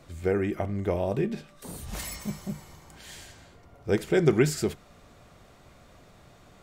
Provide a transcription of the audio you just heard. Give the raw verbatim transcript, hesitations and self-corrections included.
very unguarded. They explain the risks of